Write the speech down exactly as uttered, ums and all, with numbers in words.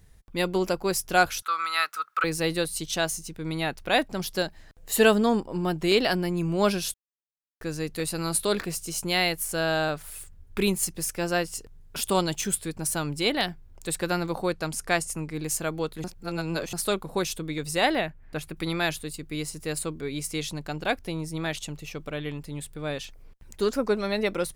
У меня был такой страх, что у меня это вот произойдет сейчас, и типа меня отправят, потому что все равно модель, она не может сказать, то есть она настолько стесняется, в принципе, сказать, что она чувствует на самом деле. То есть, когда она выходит там с кастинга или с работы, она настолько хочет, чтобы ее взяли, потому что ты понимаешь, что, типа, если ты особо, если едешь на контракт, ты не занимаешься чем-то еще параллельно, ты не успеваешь. Тут в какой-то момент я просто